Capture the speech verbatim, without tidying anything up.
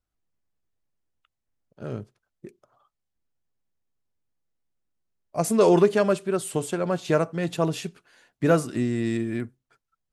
Evet. Aslında oradaki amaç biraz sosyal amaç yaratmaya çalışıp biraz